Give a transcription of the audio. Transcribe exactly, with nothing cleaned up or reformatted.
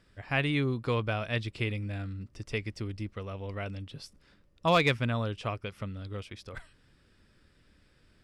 How do you go about educating them to take it to a deeper level rather than just, oh, I get vanilla or chocolate from the grocery store?